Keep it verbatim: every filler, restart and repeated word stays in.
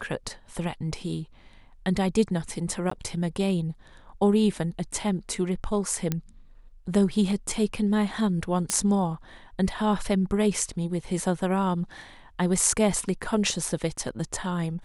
secret," threatened he, and I did not interrupt him again, or even attempt to repulse him, though he had taken my hand once more and half embraced me with his other arm. I was scarcely conscious of it at the time,